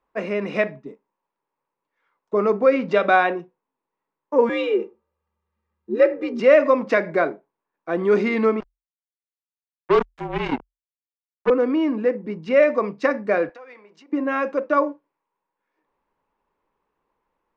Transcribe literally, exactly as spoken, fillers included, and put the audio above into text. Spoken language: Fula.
hen heɓde kono boyi jaɓaani. O wi'i lebbi jeegom caggal a nyohiinomi. Gorko wi'i kono min lebbi jeegom caggal tawi mi jibinaako taw.